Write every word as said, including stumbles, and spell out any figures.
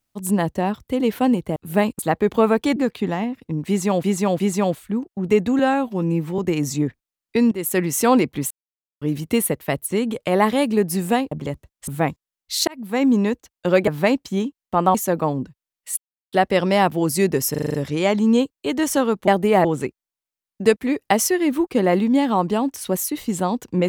ordinateur, téléphone est à vingt. Cela peut provoquer d'oculaire, une vision, vision, vision floue ou des douleurs au niveau des yeux. Une des solutions les plus simples pour éviter cette fatigue est la règle du vingt tablette. vingt. Chaque vingt minutes, regarde vingt pieds pendant vingt secondes. Cela permet à vos yeux de se réaligner et de se reposer à poser. De plus, assurez-vous que la lumière ambiante soit suffisante, mais